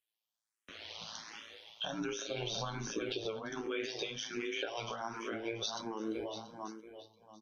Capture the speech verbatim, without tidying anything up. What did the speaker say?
Henderson went to the railway station Shell Ground for news to London.